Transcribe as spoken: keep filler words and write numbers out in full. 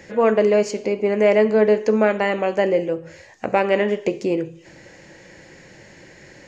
പോകണ്ടല്ലോ വെച്ചിട്ട് പിന്നെ നേരം കേടെടുത്തും വേണ്ട നമ്മളതല്ലല്ലോ അപ്പം അങ്ങനെ ഇട്ടേക്കേനു.